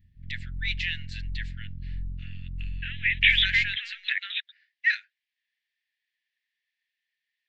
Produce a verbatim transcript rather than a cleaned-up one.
different regions and different uh, uh, oh, sessions and whatnot. Yeah.